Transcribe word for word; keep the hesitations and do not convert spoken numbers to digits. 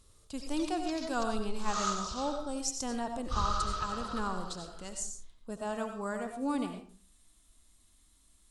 To think of your going and having the whole place done up and altered out of knowledge like this, without a word of warning.